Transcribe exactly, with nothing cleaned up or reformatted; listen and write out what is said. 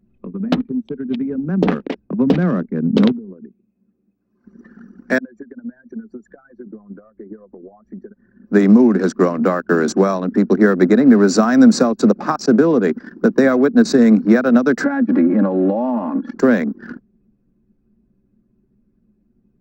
of a man considered to be a member of American nobility. And as you can imagine, as the skies have grown darker here over Washington, the mood has grown darker as well, and people here are beginning to resign themselves to the possibility that they are witnessing yet another tragedy in a long string